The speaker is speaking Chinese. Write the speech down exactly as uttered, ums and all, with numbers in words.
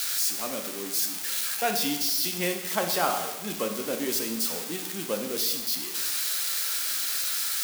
死他没有得过一次。但其实今天看下来，日本真的略胜一筹，因为日本那个细节。